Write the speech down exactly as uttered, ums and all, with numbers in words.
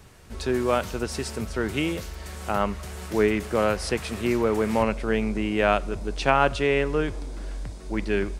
to, uh, to the system through here. Um, we've got a section here where we're monitoring the, uh, the, the charge air loop. We do